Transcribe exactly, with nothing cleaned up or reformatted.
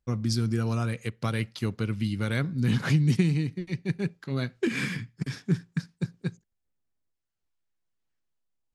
ha bisogno di lavorare e parecchio per vivere, quindi com'è?